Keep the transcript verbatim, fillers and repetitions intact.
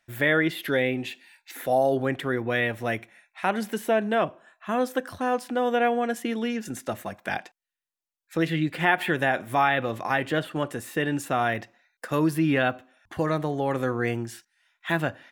very strange fall wintry way of like, how does the sun know? How does the clouds know that I want to see leaves and stuff like that? Felicia, you capture that vibe of I just want to sit inside, cozy up, put on the Lord of the Rings, have a